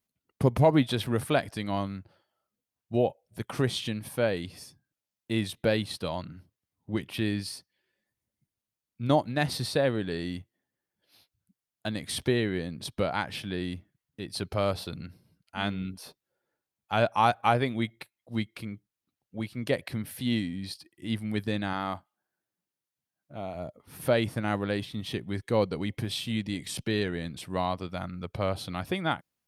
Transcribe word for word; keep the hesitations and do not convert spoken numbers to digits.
probably just reflecting on what the Christian faith is based on, which is not necessarily an experience, but actually it's a person. And I, I, I think we we can we can get confused even within our uh, faith and our relationship with God, that we pursue the experience rather than the person. I think that